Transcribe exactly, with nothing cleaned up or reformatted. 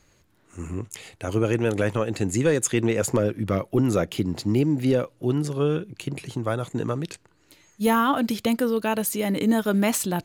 Mhm. Darüber reden wir dann gleich noch intensiver. Jetzt reden wir erstmal über unser Kind. Nehmen wir unsere kindlichen Weihnachten immer mit? Ja, und ich denke sogar, dass sie eine innere Messlatte